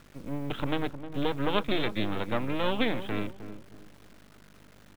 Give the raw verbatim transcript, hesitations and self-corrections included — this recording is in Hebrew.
מחמם את לב לא רק לילדים, אלא גם להורים של